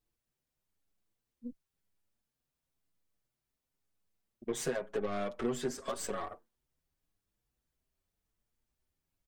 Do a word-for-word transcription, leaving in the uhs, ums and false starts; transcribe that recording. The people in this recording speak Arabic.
بص، هي بتبقى بروسيس اسرع.